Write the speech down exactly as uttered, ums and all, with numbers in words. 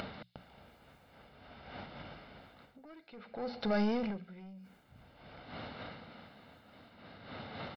Горький вкус твоей любви.